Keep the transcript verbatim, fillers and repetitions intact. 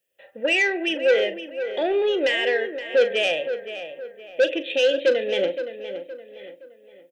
Where we live only matter today. They could change in a minute.